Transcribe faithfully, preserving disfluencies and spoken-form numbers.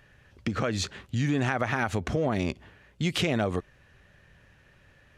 because you didn't have a half a point, you can't over.